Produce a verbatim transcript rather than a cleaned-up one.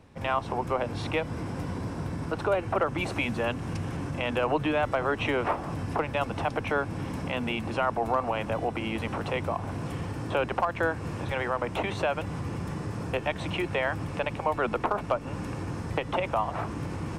now, so we'll go ahead and skip. Let's go ahead and put our V-speeds in, and uh, we'll do that by virtue of putting down the temperature and the desirable runway that we'll be using for takeoff. So departure is going to be runway two seven, hit execute there, then I come over to the perf button, hit takeoff,